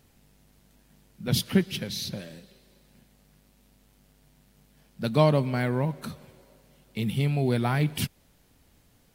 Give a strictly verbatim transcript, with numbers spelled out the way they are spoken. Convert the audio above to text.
The scripture said, the God of my rock, in him will I trust.